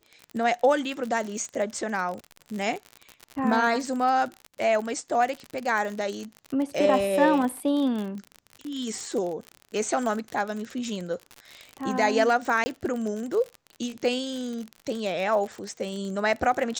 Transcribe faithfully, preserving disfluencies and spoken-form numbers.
Não é o livro da Alice tradicional, né? Tá. Mas uma, é, uma história que pegaram daí. Uma inspiração, é... assim? Isso. Esse é o nome que tava me fugindo. Tá. E daí ela vai pro mundo e tem, tem elfos, tem... Não é propriamente